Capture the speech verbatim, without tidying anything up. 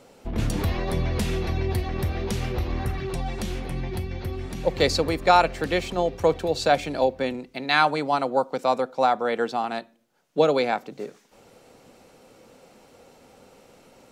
Okay, so we've got a traditional Pro Tools session open, and now we want to work with other collaborators on it. What do we have to do?